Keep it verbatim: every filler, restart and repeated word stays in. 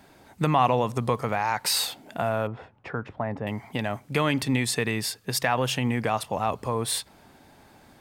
the model of the book of Acts of church planting, you know, going to new cities, establishing new gospel outposts,